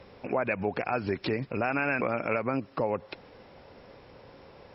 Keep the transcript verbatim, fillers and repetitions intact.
wada buka arziki ranar rabon kawat